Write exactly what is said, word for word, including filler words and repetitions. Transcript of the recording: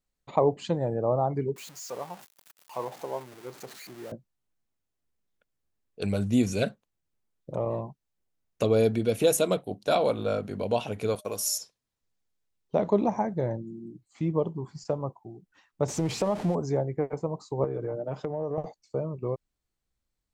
option يعني لو أنا عندي الoption الصراحة هاروح طبعًا من غير تفكير يعني. المالديفز ها؟ آه. طب هي بيبقى فيها سمك وبتاع ولا بيبقى بحر كده وخلاص؟ لأ كل حاجة يعني في برضه في سمك و... بس مش سمك مؤذي يعني كده سمك صغير يعني أنا آخر مرة رُحت فاهم اللي هو